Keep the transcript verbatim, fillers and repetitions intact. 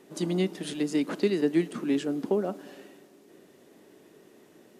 dix minutes, je les ai écoutés, les adultes ou les jeunes pros, là.